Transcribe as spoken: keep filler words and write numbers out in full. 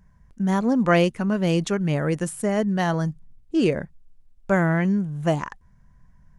Madeline Bray come of age or marry the said Madeline. Here, burn that.